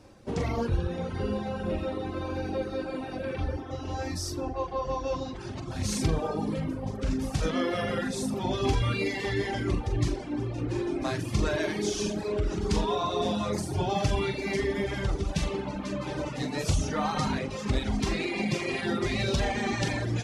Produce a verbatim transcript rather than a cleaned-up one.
My soul, my soul, thirst for you. My flesh longs for you. In this dry and weary land,